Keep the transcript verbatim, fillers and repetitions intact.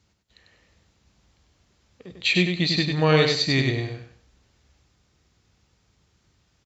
чики седьмая серия